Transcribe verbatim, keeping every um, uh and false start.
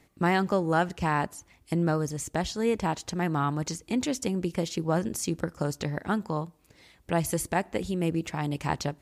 My uncle loved cats, and Mo is especially attached to my mom, which is interesting because she wasn't super close to her uncle, but I suspect that he may be trying to catch up